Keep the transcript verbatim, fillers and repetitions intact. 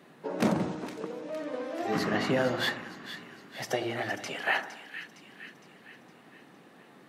Desgraciados, está llena la tierra.